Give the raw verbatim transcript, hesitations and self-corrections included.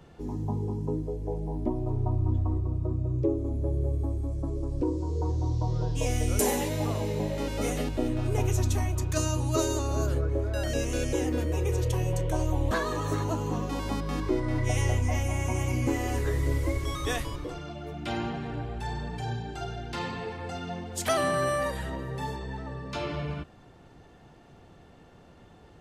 Yeah, yeah, yeah. Niggas is trying to go up. Yeah, yeah, my niggas is trying to go up. Yeah, yeah, yeah, yeah. Yeah.